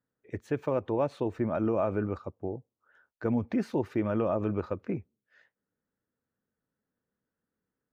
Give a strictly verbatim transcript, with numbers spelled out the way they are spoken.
את ספר התורה שורפים על לא עוול בכפו, גם אותי שורפים על לא עוול בכפי.